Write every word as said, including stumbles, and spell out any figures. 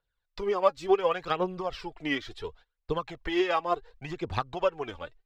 তুমি আমার জীবনে অনেক আনন্দ আর সুখ নিয়ে এসেছো। তোমাকে পেয়ে আমার নিজেকে ভাগ্যবান মনে হয়।